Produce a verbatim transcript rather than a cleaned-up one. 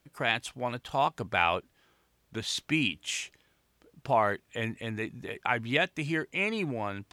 Democrats want to talk about the speech part, and, and they, they, I've yet to hear anyone